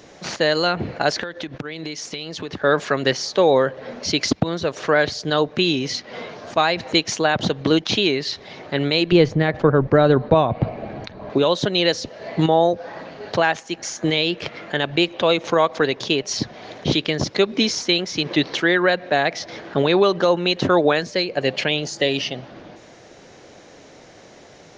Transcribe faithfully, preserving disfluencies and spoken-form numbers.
Stella, ask her to bring these things with her from the store: six spoons of fresh snow peas, five thick slabs of blue cheese, and maybe a snack for her brother Bob. We also need a small plastic snake and a big toy frog for the kids. She can scoop these things into three red bags, and we will go meet her Wednesday at the train station.